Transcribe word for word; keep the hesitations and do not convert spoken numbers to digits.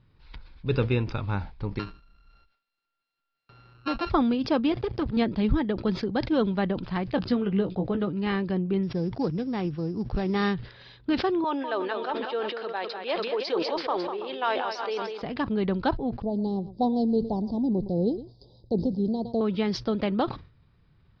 Biên tập viên Phạm Hà thông tin. Bộ Quốc phòng Mỹ cho biết tiếp tục nhận thấy hoạt động quân sự bất thường và động thái tập trung lực lượng của quân đội Nga gần biên giới của nước này với Ukraine. Người phát ngôn Lầu Năm Góc John Kirby cho biết Bộ trưởng Quốc phòng Mỹ Lloyd Austin sẽ gặp người đồng cấp Ukraine vào ngày mười tám tháng mười một tới. Tổng thư ký NATO Jens Stoltenberg